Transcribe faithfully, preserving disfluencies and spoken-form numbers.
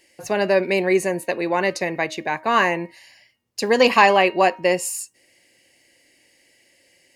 That's one of the main reasons that we wanted to invite you back on, to really highlight what this